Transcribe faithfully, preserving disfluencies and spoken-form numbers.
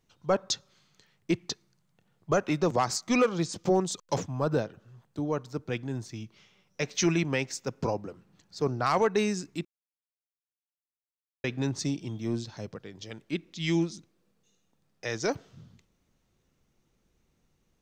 But it but the vascular response of mother towards the pregnancy actually makes the problem. So nowadays, it pregnancy induced hypertension, it used as a